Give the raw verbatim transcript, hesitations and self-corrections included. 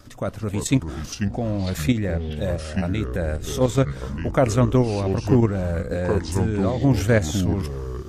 vinte e quatro para vinte e cinco, com a filha a Anitta Souza. O Carlos andou à procura de alguns versos